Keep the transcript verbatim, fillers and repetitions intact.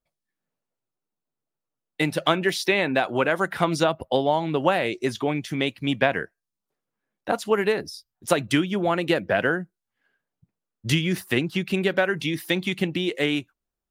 And to understand that whatever comes up along the way is going to make me better. That's what it is. It's like, do you want to get better? Do you think you can get better? Do you think you can be a